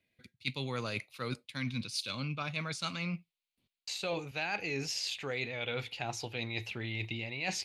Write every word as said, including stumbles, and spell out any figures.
people were like froze, turned into stone by him or something? So that is straight out of Castlevania three, the N E S